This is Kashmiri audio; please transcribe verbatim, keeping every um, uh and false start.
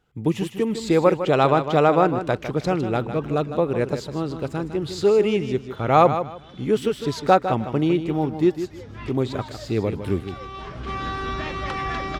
بہٕ چھُس تِم سیور چلاوان چلاوان تتہِ چھُ گژھان لگ بگ لگ بگ رٮ۪تس منٛز گژھان تِم سٲری زِ خراب یُس سُہ سسکا کمپنی تِمو دِژ تِم ٲسۍ اکھ سیور درٛوگۍ